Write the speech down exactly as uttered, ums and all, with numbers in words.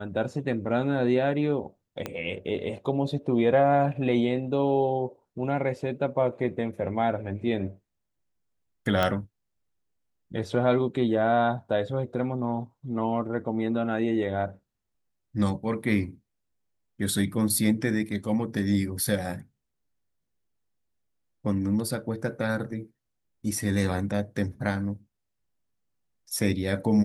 Levantarse temprano a diario eh, eh, es como si estuvieras leyendo una receta para que te enfermaras, ¿me entiendes? Claro. Eso es algo que ya hasta esos extremos no, no recomiendo a nadie llegar. No, porque yo soy consciente de que, como te digo, o sea, cuando uno se acuesta tarde y se levanta temprano, sería como